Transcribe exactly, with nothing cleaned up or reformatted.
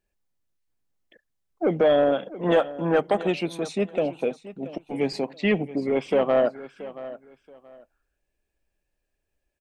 Eh ben, il n'y a, il n'y a pas que les jeux de société en fait. Vous pouvez sortir, vous pouvez faire, euh,